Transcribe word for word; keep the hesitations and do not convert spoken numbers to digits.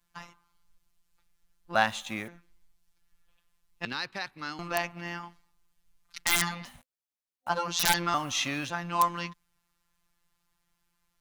last year. And I pack my own bag now. And I don't shine my own shoes. I normally